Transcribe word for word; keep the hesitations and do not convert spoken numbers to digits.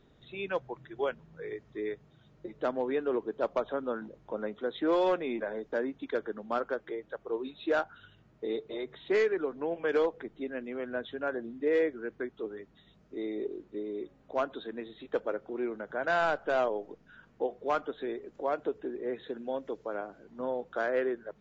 vecinos, porque bueno, este, estamos viendo lo que está pasando con la inflación y las estadísticas que nos marcan que esta provincia eh, excede los números que tiene a nivel nacional el INDEC respecto de, eh, de cuánto se necesita para cubrir una canasta o, o cuánto se cuánto te, es el monto para no caer en la